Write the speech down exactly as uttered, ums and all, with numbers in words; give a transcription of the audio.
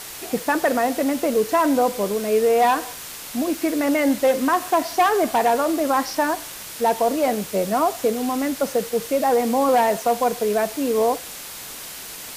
que están permanentemente luchando por una idea muy firmemente, más allá de para dónde vaya la corriente, ¿no? Si en un momento se pusiera de moda el software privativo,